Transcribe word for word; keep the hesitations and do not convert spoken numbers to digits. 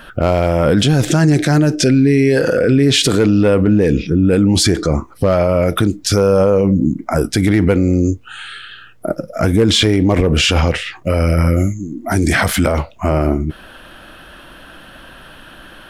آه الجهة الثانية كانت اللي اللي يشتغل بالليل الموسيقى، فكنت آه تقريبا أقل شيء مرة بالشهر آه عندي حفلة. آه